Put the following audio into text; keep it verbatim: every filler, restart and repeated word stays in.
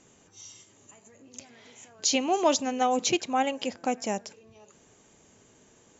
чему можно научить маленьких котят